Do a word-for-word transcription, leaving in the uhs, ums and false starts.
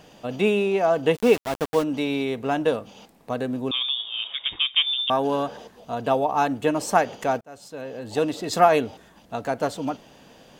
di uh, The Hague ataupun di Belanda pada minggu lalu bahawa uh, dakwaan genosid ke atas uh, Zionis Israel uh, ke atas umat